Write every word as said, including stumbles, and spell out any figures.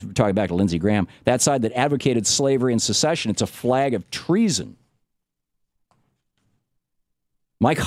talking back to Lindsey Graham, that side that advocated slavery and secession, it's a flag of treason. Mike